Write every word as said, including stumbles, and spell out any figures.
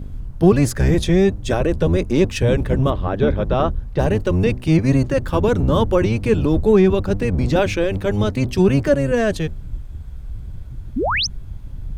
Police કહે છે, જ્યારે તમે એક શયનખંડમાં હાજર હતા ત્યારે તમને કેવી રીતે ખબર ન પડી કે લોકો એ વખતે બીજા શયનખંડમાંથી ચોરી કરી રહ્યા છે?